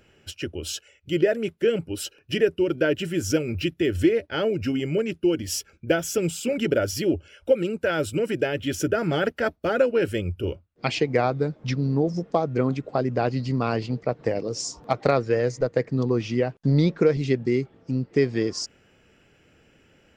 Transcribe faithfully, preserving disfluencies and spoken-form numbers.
Guilherme Campos, diretor da divisão de T V, áudio e monitores da Samsung Brasil, comenta as novidades da marca para o evento. A chegada de um novo padrão de qualidade de imagem para telas, através da tecnologia micro R G B em T Vs.